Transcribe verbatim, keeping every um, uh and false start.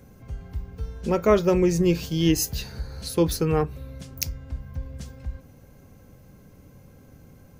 На каждом из них есть, собственно,